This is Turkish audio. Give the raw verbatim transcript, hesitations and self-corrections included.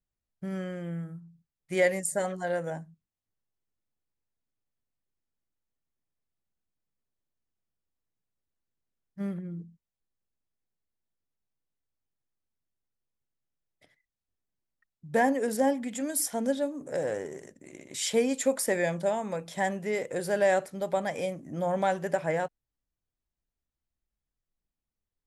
Hmm. Diğer insanlara da. Hı hı. Ben özel gücümü sanırım eee, şeyi çok seviyorum, tamam mı? Kendi özel hayatımda bana en normalde de hayat